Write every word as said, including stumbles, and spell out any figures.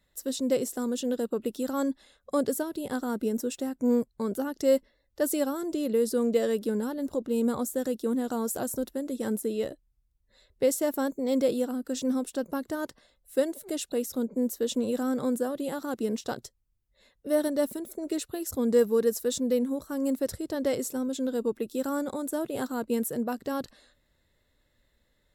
zwischen der Islamischen Republik Iran und Saudi-Arabien zu stärken und sagte, dass Iran die Lösung der regionalen Probleme aus der Region heraus als notwendig ansehe. Bisher fanden in der irakischen Hauptstadt Bagdad fünf Gesprächsrunden zwischen Iran und Saudi-Arabien statt. Während der fünften Gesprächsrunde wurde zwischen den hochrangigen Vertretern der Islamischen Republik Iran und Saudi-Arabiens in Bagdad